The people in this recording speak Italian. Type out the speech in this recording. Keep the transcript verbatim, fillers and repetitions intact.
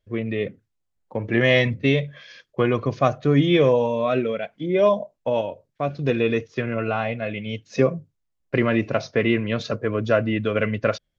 Quindi complimenti. Quello che ho fatto io, allora, io ho fatto delle lezioni online all'inizio, prima di trasferirmi, io sapevo già di dovermi trasferire